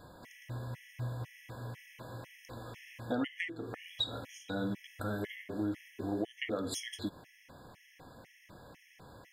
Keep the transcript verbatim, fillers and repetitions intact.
And I the process, and I, we were working on